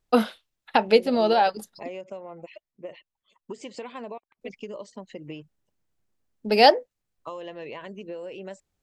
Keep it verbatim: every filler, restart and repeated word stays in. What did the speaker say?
حبيت حلو الموضوع قوي. الله. ايوه طبعا بحب بحب- بصي بصراحه انا بعرف اعمل كده اصلا في البيت. بجد. او لما بيبقى عندي بواقي مثلا